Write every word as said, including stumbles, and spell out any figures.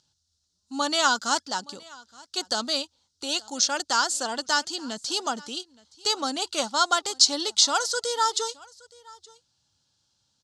મને આઘાત લાગ્યો કે તમે તે કુશળતા સરળતાથી નથી મળતી તે મને કહેવા માટે છેલ્લી ક્ષણ સુધી રાહ જોઈ.